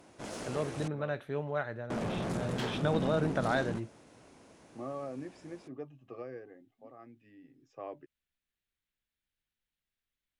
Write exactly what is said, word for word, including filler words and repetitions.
اللي هو بتلم المنهج في يوم واحد يعني، مش مش ناوي تغير انت العادة دي؟ ما نفسي نفسي بجد تتغير، يعني الحوار عندي صعب.